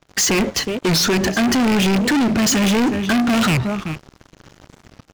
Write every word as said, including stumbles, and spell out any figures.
accepte et souhaite interroger tous les passagers un par un.